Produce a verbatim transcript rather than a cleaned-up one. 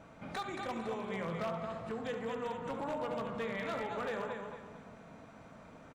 कभी कमजोर नहीं होता, क्योंकि जो लोग टुकड़ों पर बनते हैं ना वो बड़े होते हैं।